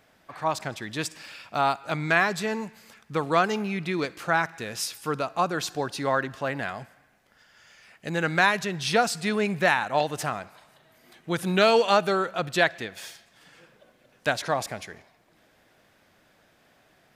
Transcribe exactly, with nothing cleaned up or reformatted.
cross country. Just uh, imagine the running you do at practice for the other sports you already play now, and then imagine just doing that all the time with no other objective. That's cross country.